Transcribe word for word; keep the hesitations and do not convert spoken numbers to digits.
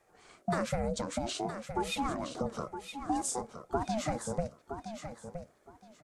大圣人讲分时不需要两头跑，因此国地税合并。